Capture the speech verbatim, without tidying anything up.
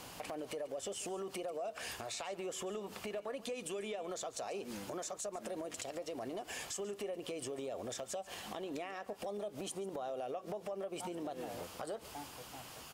काठमाडौँतिर बस्यो सोलुतिर गयो सायद यो सोलुतिर पनि केही जोडिया हुन सक्छ है हुन सक्छ मात्रै म ठ्याक्कै चाहिँ भनिन सोलुतिर नि केही जोडिया हुन सक्छ अनि यहाँ आएको पन्ध्र बीस दिन भयो होला लगभग पन्ध्र बीस दिन बाद हजुर